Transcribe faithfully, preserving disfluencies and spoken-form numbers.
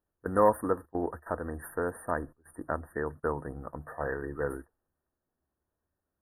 The North Liverpool Academy first site was the Anfield Building on Priory Road.